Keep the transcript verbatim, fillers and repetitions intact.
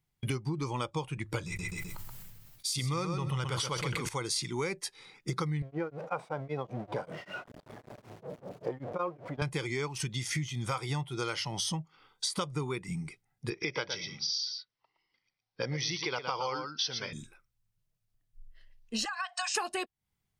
debout devant la porte du palais. Simone, dont on aperçoit quelquefois la silhouette, est comme une lionne affamée dans une cage. Elle lui parle depuis l'intérieur où se diffuse une variante de la chanson « Stop the Wedding » de Etta James. La musique et la parole se mêlent. J'arrête de chanter